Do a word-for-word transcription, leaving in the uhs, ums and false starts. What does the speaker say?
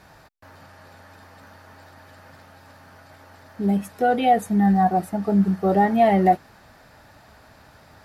La historia es una narración contemporánea de la